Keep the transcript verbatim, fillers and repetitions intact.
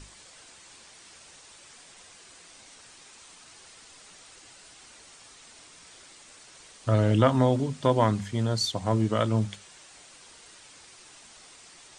آه لا، موجود طبعا. في ناس صحابي بقالهم